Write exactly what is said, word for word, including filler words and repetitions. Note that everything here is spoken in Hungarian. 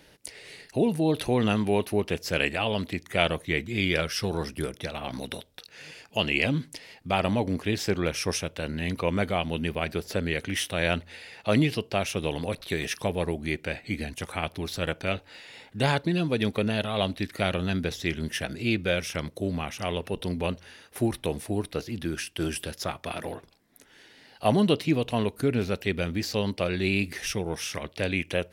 Hol volt, hol nem volt, volt egyszer egy államtitkár, aki egy éjjel Soros Györggyel álmodott. Van ilyen, bár a magunk részéről ezt sose tennénk, a megálmodni vágyott személyek listáján a nyitott társadalom atyja és kavarógépe igencsak hátul szerepel, de hát mi nem vagyunk a NER államtitkára, nem beszélünk sem éber, sem kómás állapotunkban, furton furt az idős tőzsde cápáról. A mondott hivatalnok környezetében viszont a lég Sorossal telített,